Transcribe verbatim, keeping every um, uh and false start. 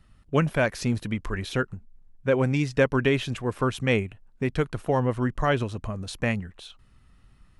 One fact seems to be pretty certain, that when these depredations were first made, they took the form of reprisals upon the Spaniards.